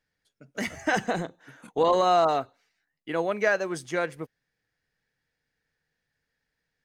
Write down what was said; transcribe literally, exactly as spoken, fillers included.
Well, uh, you know, one guy that was judged before